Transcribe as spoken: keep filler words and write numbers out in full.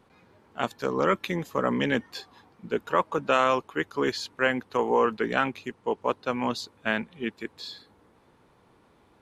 After lurking for a minute, the crocodile quickly sprang toward the young hippopotamus and ate it.